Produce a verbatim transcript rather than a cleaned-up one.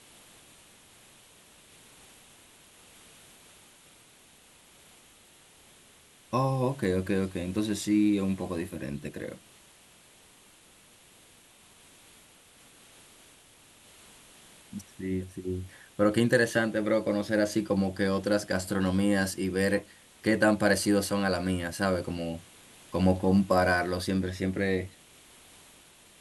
Oh, ok, ok, ok. Entonces sí es un poco diferente, creo. Sí, sí. Pero qué interesante, bro, conocer así como que otras gastronomías y ver qué tan parecidos son a la mía, ¿sabes? Como, como compararlo. Siempre, siempre